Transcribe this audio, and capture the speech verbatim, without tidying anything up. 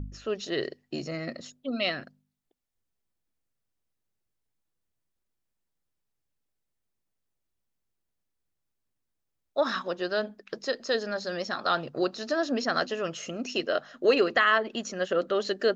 素质已经训练。哇，我觉得这这真的是没想到你，我就真的是没想到这种群体的，我以为大家疫情的时候都是各